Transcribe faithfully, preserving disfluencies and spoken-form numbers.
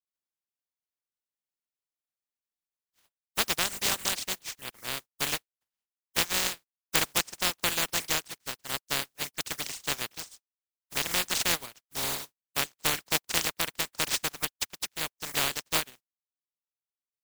Tabii ben bir yandan şey düşünüyorum ya. Böyle eve böyle basit alkollerden gelecek zaten. Hatta en kötü bir liste veririz. Benim evde şey var. Bu alkol kokteyl yaparken karıştırma çıkı çıkı yaptığım bir alet var ya.